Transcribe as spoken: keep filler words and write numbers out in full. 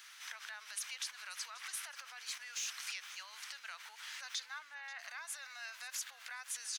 Program Bezpieczny Wrocław wystartowaliśmy już w kwietniu w tym roku. Zaczynamy razem we współpracy z